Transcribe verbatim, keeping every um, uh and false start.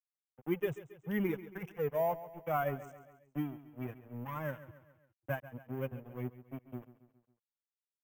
We just really appreciate all you guys do. We admire that you do it in the way that you do it.